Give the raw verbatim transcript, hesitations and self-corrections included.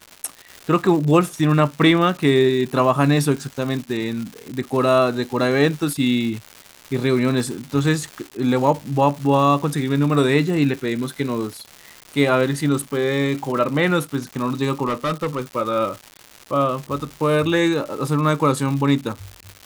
Creo que Wolf tiene una prima que trabaja en eso exactamente, en decora, decora eventos y, y reuniones. Entonces le voy a, voy, a, voy a conseguir el número de ella y le pedimos que nos, que a ver si nos puede cobrar menos, pues que no nos llegue a cobrar tanto, pues para, para, para poderle hacer una decoración bonita.